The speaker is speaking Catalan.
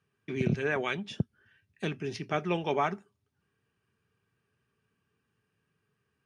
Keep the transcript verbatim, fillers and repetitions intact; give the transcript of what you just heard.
civil de deu anys, el principat longobard